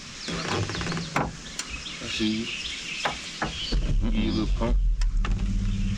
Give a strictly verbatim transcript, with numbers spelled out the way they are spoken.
I see you. Mm-mm. Give you a little pump.